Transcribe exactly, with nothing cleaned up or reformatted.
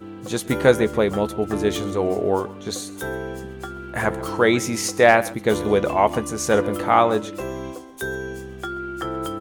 just because they play multiple positions or, or just have crazy stats because of the way the offense is set up in college,